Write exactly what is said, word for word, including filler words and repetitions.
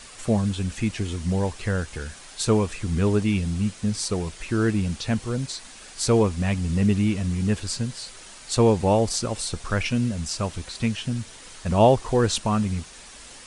forms and features of moral character, so of humility and meekness, so of purity and temperance, so of magnanimity and munificence, so of all self-suppression and self-extinction, and all corresponding